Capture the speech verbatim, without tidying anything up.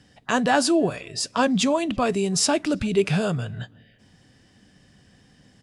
And as always, I'm joined by the encyclopedic Herman.